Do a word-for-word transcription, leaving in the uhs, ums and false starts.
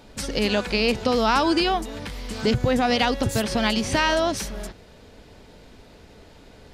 Eh, lo que es todo audio, después va a haber autos personalizados.